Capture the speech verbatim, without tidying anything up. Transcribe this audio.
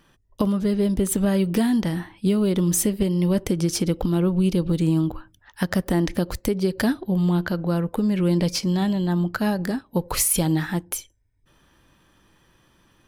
Omubebembezi ba Uganda Yoweri Museveni niwe ategekire kumara obwire buringwa. Akatandika kutegeka omu mwaka gwa rukumi rwenda kinaana na mukaaga okuhisya na hati.